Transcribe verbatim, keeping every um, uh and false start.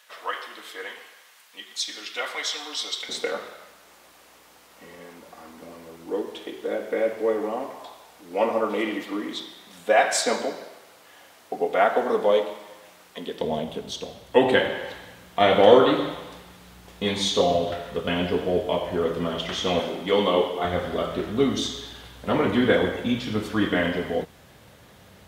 right through the fitting. You can see there's definitely some resistance there. And I'm going to rotate that bad boy around one hundred eighty degrees. That simple. We'll go back over to the bike and get the line kit installed. Okay, I have already installed the banjo bolt up here at the master cylinder. You'll note I have left it loose, and I'm going to do that with each of the three banjo bolts.